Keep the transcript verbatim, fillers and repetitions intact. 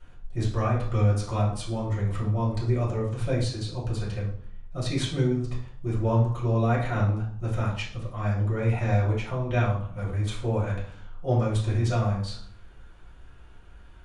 His bright bird's glance wandering from one to the other of the faces opposite him, as he smoothed with one claw-like hand the thatch of iron-grey hair which hung down over his forehead, almost to his eyes.